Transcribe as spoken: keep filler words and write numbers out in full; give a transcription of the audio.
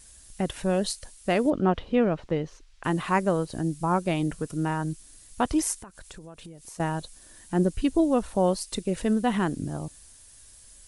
At first they would not hear of this, and haggled and bargained with the man, but he stuck to what he had said, and the people were forced to give him the hand-mill.